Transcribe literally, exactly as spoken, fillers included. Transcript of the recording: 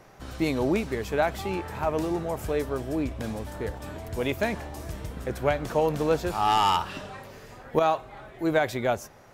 Being a wheat beer should actually have a little more flavor of wheat than most beer. What do you think? It's wet and cold and delicious? Ah. Well, we've actually got